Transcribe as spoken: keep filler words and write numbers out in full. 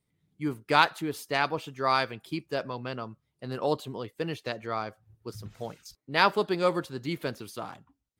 You've got to establish a drive and keep that momentum and then ultimately finish that drive with some points. Now flipping over to the defensive side.